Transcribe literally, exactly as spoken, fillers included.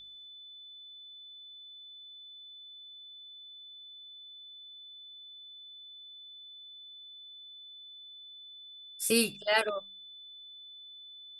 Sí, claro.